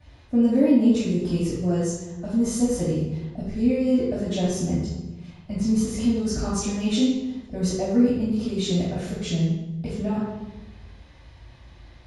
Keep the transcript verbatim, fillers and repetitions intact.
From the very nature of the case, it was, of necessity, a period of adjustment, and to Missus Kendall's consternation, there was every indication of friction, if not